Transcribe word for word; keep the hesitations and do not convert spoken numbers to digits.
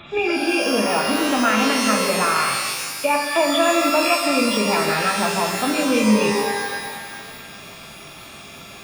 มีวิธีอื่นเหรอที่คุณจะมาให้มันทันเวลาแก๊ปเซ็นเตอร์นึงก็เรียกวินอยู่แถวนั้นนะแถวๆก็มีวินอีก